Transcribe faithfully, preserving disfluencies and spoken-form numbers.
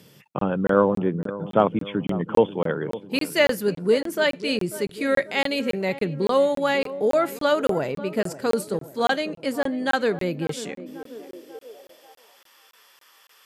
uh, Maryland and Southeast Virginia coastal areas. He says with winds like these, secure anything that could blow away or float away because coastal flooding is another big issue.